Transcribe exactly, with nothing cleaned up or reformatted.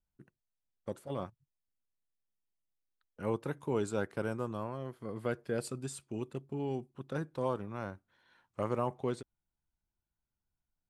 Pode falar. É outra coisa, é, querendo ou não, é, vai ter essa disputa por, por território, né? Vai virar uma coisa.